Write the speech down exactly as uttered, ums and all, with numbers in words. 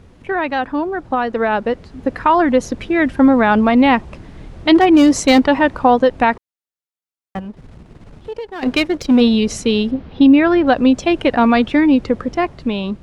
After I got home, replied the rabbit, the collar disappeared from around my neck, and I knew Santa had called it back again. He did not give it to me, you see. He merely let me take it on my journey to protect me.